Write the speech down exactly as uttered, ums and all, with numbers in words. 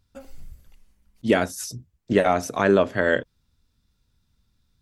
Yes, yes, I love her.